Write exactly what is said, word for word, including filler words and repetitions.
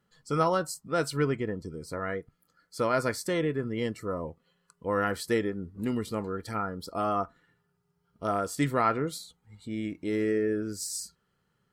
So now let's let's really get into this, all right? So as I stated in the intro, or I've stated numerous number of times, uh, uh, Steve Rogers, he is